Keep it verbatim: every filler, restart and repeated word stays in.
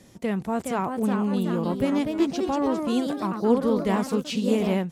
în fața Uniunii Europene, principalul fiind acordul de asociere.